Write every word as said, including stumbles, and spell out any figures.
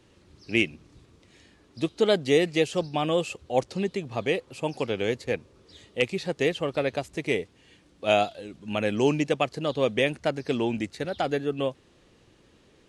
ঋণ। যুক্তরাজ্যে যেসব মানুষ অর্থনৈতিকভাবে সংকটে রয়েছেন, একই সাথে সরকারের কাছ থেকে মানে লোন নিতে পারছেন না অথবা ব্যাংক তাদেরকে লোন দিচ্ছে না, তাদের জন্য